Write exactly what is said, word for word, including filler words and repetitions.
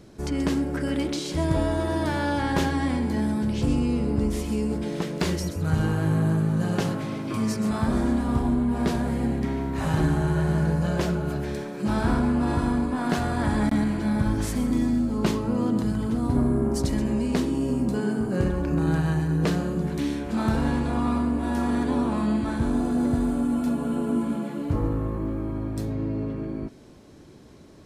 Could it shine down here with you? Just my love is mine, all mine. I love my, my, mine. Nothing in the world belongs to me but my love, mine, all mine, all mine.